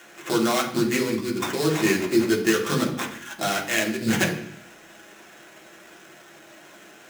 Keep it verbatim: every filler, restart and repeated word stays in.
for not revealing who the source is, is that they're criminals. Uh, and